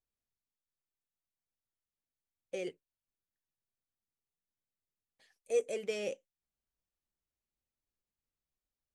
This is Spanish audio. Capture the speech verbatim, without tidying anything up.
El, el, el de,